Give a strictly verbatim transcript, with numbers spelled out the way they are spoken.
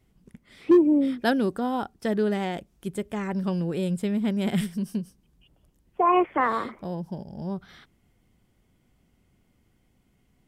แล้วหนูก็จะดูแลกิจการของหนูเองใช่ไหมคะเนี่ยใช่ค่ะโอ้โห